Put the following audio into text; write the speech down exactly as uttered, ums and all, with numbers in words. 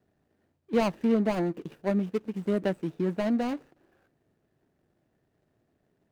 Ja, vielen Dank. Ich freue mich wirklich sehr, dass ich hier sein darf.